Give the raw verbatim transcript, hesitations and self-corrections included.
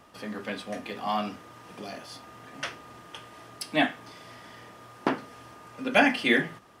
the fingerprints won't get on the glass. Okay. Now, at the back here,